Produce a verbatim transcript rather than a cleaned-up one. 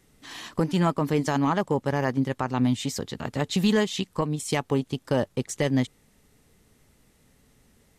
Continuă conferința anuală Cooperarea dintre Parlament și societatea civilă și Comisia Politică Externă